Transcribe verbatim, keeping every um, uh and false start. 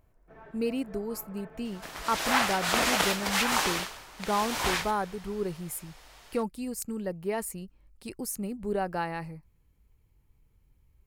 ਮੇਰੀ ਦੋਸਤ ਦੀ ਧੀ ਆਪਣੀ ਦਾਦੀ ਦੇ ਜਨਮਦਿਨ 'ਤੇ ਗਾਉਣ ਤੋਂ ਬਾਅਦ ਰੋ ਰਹੀ ਸੀ ਕਿਉਂਕਿ ਉਸ ਨੂੰ ਲੱਗਿਆ ਸੀ ਕੀ ਉਸ ਨੇ ਬੁਰਾ ਗਾਇਆ ਹੈ।